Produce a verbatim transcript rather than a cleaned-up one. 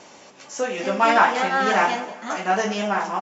So you don't mind lah, candy lah, another name lah, hor.